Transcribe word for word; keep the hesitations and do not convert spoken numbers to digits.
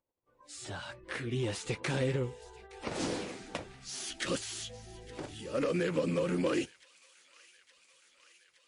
さあクリアして帰ろう。しかしやらねばなるまい。